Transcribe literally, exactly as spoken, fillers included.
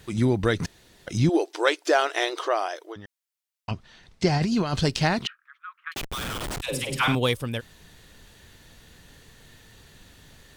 You will break you will break down and cry when you're Daddy, you want to play catch? Take time away from their